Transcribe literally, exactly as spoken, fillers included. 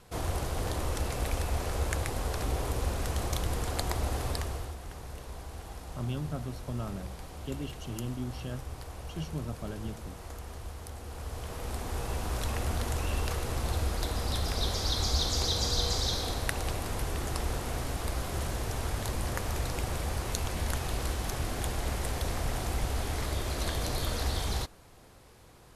Pamięta doskonale, kiedyś przeziębił się, przyszło zapalenie płuc.